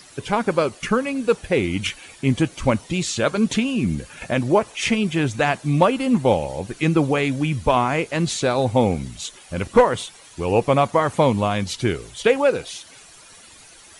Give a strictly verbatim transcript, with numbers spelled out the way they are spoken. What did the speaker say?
talk about turning the page into twenty seventeen and what changes that might involve in the way we buy and sell homes. And of course, we'll open up our phone lines too. Stay with us.